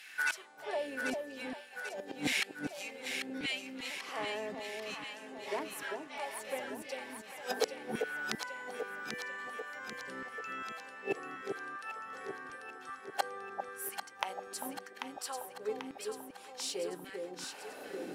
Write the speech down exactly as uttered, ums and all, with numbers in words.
to play with you. You make me happy. That's what best friends do. Sit and talk and talk with you. Share